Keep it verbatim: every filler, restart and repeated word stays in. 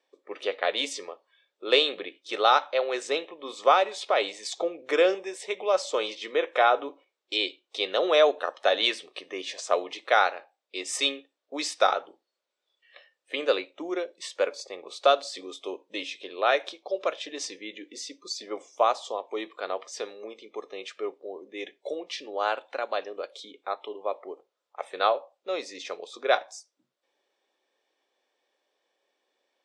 Porque é caríssima? Lembre que lá é um exemplo dos vários países com grandes regulações de mercado e que não é o capitalismo que deixa a saúde cara, e sim o Estado. Fim da leitura, espero que vocês tenham gostado. Se gostou, deixe aquele like, compartilhe esse vídeo e, se possível, faça um apoio para o canal, porque isso é muito importante para eu poder continuar trabalhando aqui a todo vapor. Afinal, não existe almoço grátis.